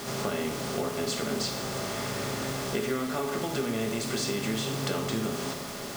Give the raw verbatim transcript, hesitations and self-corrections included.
playing, or instruments. If you're uncomfortable doing any of these procedures, don't do them.